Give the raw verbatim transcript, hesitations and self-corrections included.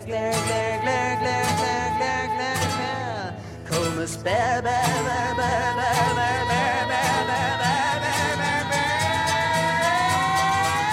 Glare, glare, glare, glare, glare, glare, glare, glare. Come a spare, bear, bear, bear, bear, bear, bear, bear, bear, bear, bear, bear, bear.